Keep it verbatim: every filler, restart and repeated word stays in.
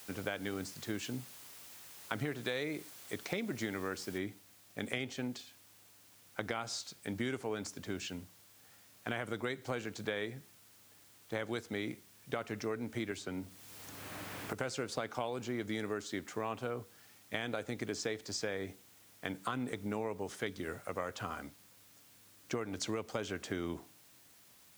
to that new institution. I'm here today at Cambridge University, an ancient, august, and beautiful institution. And I have the great pleasure today to have with me Doctor Jordan Peterson, Professor of Psychology of the University of Toronto, and I think it is safe to say, an unignorable figure of our time. Jordan, it's a real pleasure to